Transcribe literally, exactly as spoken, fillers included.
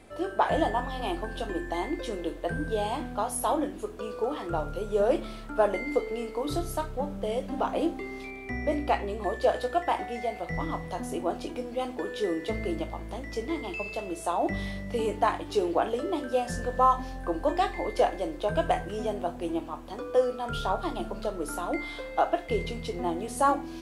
Thứ bảy là năm hai nghìn không trăm mười tám, trường được đánh giá có sáu lĩnh vực nghiên cứu hàng đầu thế giới và lĩnh vực nghiên cứu xuất sắc quốc tế thứ bảy. Bên cạnh những hỗ trợ cho các bạn ghi danh vào khóa học thạc sĩ quản trị kinh doanh của trường trong kỳ nhập học tháng chín hai nghìn không trăm mười sáu, thì hiện tại trường quản lý Nan Giang Singapore cũng có các hỗ trợ dành cho các bạn ghi danh vào kỳ nhập học tháng tư năm sáu hai nghìn không trăm mười sáu ở bất kỳ chương trình nào như sau.